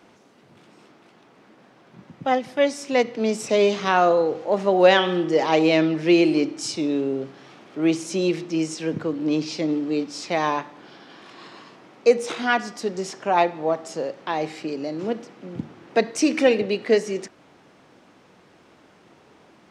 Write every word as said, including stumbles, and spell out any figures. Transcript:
Well, first let me say how overwhelmed I am really to receive this recognition, which uh, it's hard to describe what uh, I feel, and what, particularly because it